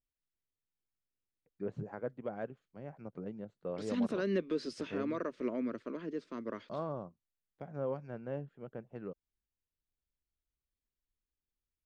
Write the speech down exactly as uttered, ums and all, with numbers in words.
بس الحاجات دي بقى عارف، ما هي احنا طالعين يا اسطى بس هي احنا مره. طالعين نتبسط انت صح، هي فاهمني؟ مرة في العمر فالواحد يدفع براحته. اه. فاحنا لو احنا هننام في مكان حلو